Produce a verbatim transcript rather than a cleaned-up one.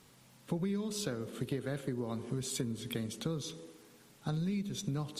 For we also forgive everyone who has sinned against us, and lead us not